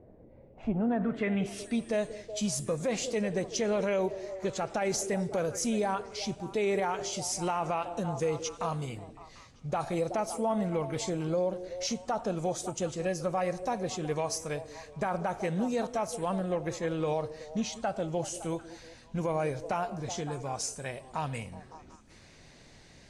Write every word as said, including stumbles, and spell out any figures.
Și nu ne duce în ispită, ci zbăvește-ne de cel rău, căci a Ta este împărăția și puterea și slava în veci. Amin. Dacă iertați oamenilor greșelile lor, și Tatăl vostru cel ceresc vă va ierta greșelile voastre, dar dacă nu iertați oamenilor greșelile lor, nici Tatăl vostru nu vă va ierta greșelile voastre. Amin.